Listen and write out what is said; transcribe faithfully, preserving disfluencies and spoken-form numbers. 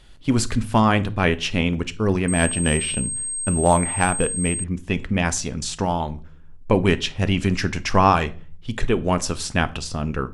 He was confined by a chain which early imagination and long habit made him think massy and strong, but which, had he ventured to try, he could at once have snapped asunder.